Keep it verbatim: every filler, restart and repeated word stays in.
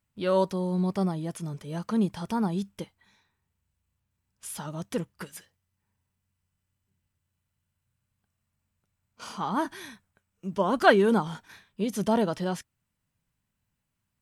用途を持たないやつなんて役に立たないって。下がってるクズ。はあ？バカ言うな。いつ誰が手助け